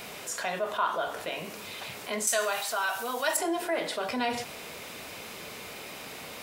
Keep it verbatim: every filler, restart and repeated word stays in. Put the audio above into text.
It's kind of a potluck thing. And so I thought, well, what's in the fridge? What can I